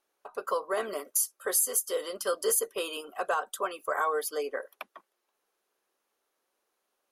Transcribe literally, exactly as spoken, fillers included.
Tropical remnants persisted until dissipating about twenty-four hours later.